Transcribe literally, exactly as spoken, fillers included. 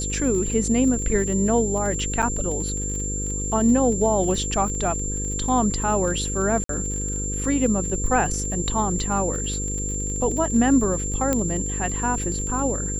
It's true, his name appeared in no large capitals. On no wall was chalked up, Tom Towers forever, freedom of the press and Tom Towers. But what member of Parliament had half his power?